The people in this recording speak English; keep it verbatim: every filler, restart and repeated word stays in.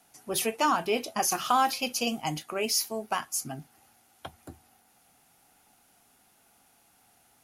was regarded as a hard-hitting and graceful batsman.